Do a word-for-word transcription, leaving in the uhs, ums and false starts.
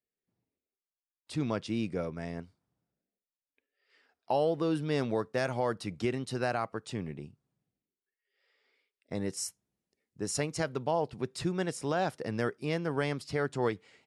Too much ego, man. All those men worked that hard to get into that opportunity. And it's the Saints have the ball with two minutes left, and they're in the Rams' territory.